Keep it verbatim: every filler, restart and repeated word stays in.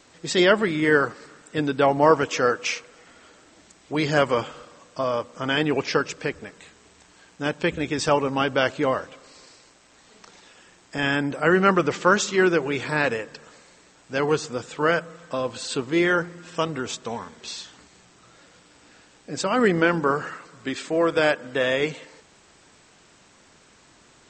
You see, every year in the Delmarva Church, we have a, a an annual church picnic. And that picnic is held in my backyard. And I remember the first year that we had it, there was the threat of severe thunderstorms. And so I remember before that day,